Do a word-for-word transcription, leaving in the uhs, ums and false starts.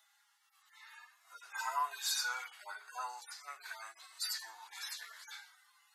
The town is served by the Belton County School District.